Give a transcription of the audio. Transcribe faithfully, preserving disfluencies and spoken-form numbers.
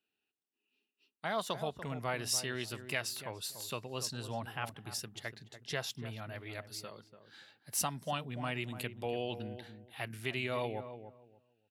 I also I hope also to invite hope a series, series of guest hosts, hosts so the listeners so won't have to be subjected to just me on every episode. At some point, we might even get bold and add video or